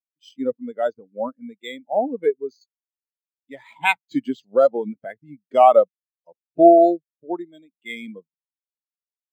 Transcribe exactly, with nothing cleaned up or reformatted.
you know, from the guys that weren't in the game. All of it was, you have to just revel in the fact that you got a, a full forty-minute game of